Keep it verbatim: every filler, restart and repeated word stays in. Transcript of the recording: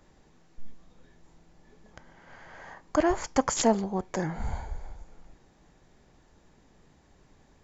крафт аксолоты